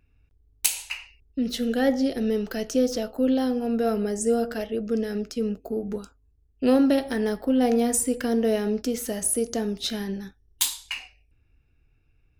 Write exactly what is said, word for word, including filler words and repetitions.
Mchungaji amemkatia chakula ng'ombe wa maziwa karibu na mti mkubwa. Ng'ombe anakula nyasi kando ya mti saa sita mchana.